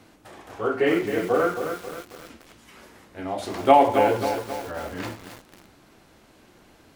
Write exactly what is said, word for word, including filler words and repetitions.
bird cage, you got a bird, and also the dog beds are out here.